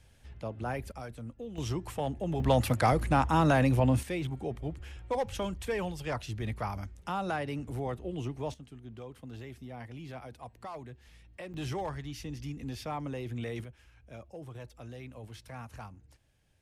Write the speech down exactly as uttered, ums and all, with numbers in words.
Dat blijkt uit een onderzoek van Omroep Land van Kuik naar aanleiding van een Facebook-oproep waarop zo'n tweehonderd reacties binnenkwamen. Aanleiding voor het onderzoek was natuurlijk de dood van de zeventienjarige Lisa uit Apkoude en de zorgen die sindsdien in de samenleving leven uh, over het alleen over straat gaan.